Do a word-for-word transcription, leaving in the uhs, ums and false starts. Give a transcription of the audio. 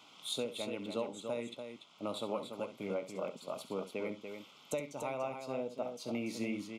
search engine results page, and also what your click-through rate's like, so that's worth doing. Data highlighter, that's an easy